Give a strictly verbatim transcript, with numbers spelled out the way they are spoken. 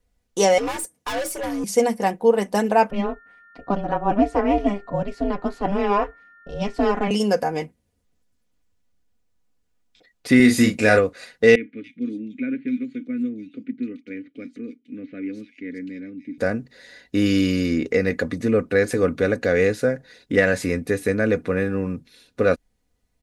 Y además, a veces las escenas transcurren tan rápido que cuando las volvés a ver, le descubrís una cosa nueva y eso es re lindo también. Sí, sí, claro. Eh, pues por un claro ejemplo fue cuando en un capítulo tres cuatro no sabíamos que Eren era un titán y en el capítulo tres se golpea la cabeza y a la siguiente escena le ponen un